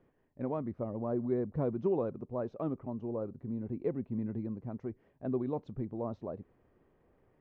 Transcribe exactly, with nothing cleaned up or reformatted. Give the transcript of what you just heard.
And it won't be far away where COVID's all over the place, Omicron's all over the community, every community in the country, and there'll be lots of people isolating.